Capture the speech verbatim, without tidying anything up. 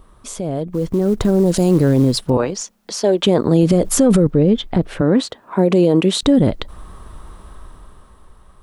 he said with no tone of anger in his voice, so gently that Silverbridge, at first, hardly understood it.